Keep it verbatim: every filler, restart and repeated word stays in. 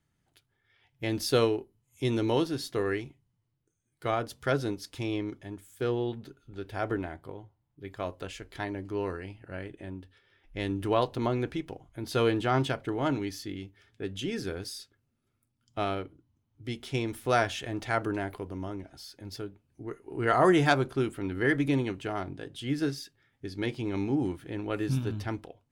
And so in the Moses story, God's presence came and filled the tabernacle. They call it the Shekinah glory, right? And and dwelt among the people. And so in John chapter one, we see that Jesus uh, became flesh and tabernacled among us. And so we're, we already have a clue from the very beginning of John that Jesus is making a move in what is mm. the temple.